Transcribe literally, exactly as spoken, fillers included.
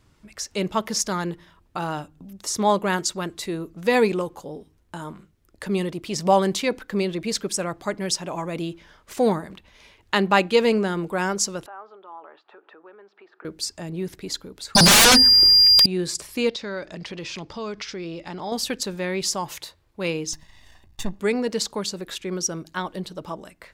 In Pakistan, uh, small grants went to very local um, community peace, volunteer community peace groups that our partners had already formed. And by giving them grants of one thousand dollars to, to women's peace groups and youth peace groups, who used theater and traditional poetry and all sorts of very soft ways to bring the discourse of extremism out into the public.